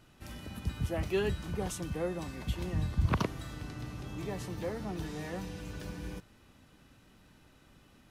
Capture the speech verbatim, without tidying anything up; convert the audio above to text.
Is that good? You got some dirt on your chin. You got some dirt under there.